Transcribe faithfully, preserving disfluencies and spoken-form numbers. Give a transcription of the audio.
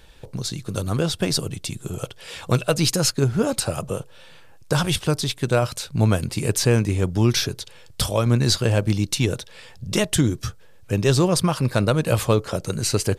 Musik. Und dann haben wir Space Oddity gehört. Und als ich das gehört habe, da habe ich plötzlich gedacht, Moment, die erzählen dir hier Bullshit. Träumen ist rehabilitiert. Der Typ, wenn der sowas machen kann, damit Erfolg hat, dann ist das der